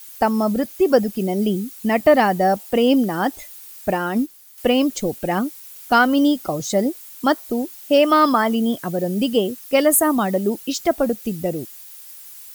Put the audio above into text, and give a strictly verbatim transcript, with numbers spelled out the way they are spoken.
ತಮ್ಮ ವೃತ್ತಿ ಬದುಕಿನಲ್ಲಿ ನಟರಾದ ಪ್ರೇಮ್ ನಾಥ್, ಪ್ರಾಣ್, ಪ್ರೇಮ್ ಚೋಪ್ರಾ, ಕಾಮಿನಿ ಕೌಶಲ್ ಮತ್ತು ಹೇಮಾ ಮಾಲಿನಿ ಅವರೊಂದಿಗೆ ಕೆಲಸ ಮಾಡಲು ಇಷ್ಟಪಡುತ್ತಿದ್ದರು.